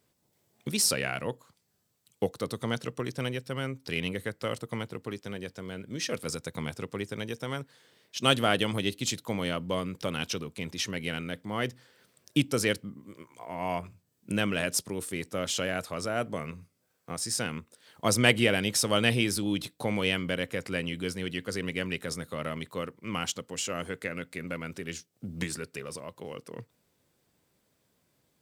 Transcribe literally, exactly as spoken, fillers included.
visszajárok, oktatok a Metropolitan Egyetemen, tréningeket tartok a Metropolitan Egyetemen, műsort vezetek a Metropolitan Egyetemen, és nagy vágyam, hogy egy kicsit komolyabban tanácsadóként is megjelennek majd. Itt azért a nem lehetsz proféta a saját hazádban, azt hiszem, az megjelenik, szóval nehéz úgy komoly embereket lenyűgözni, hogy ők azért még emlékeznek arra, amikor másnaposan hökelnökként bementél és bűzlöttél az alkoholtól.